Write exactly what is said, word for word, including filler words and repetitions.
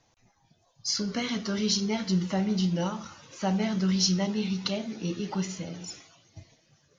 Son père est originaire d'une famille du Nord, sa mère d'origine américaine et écossaise.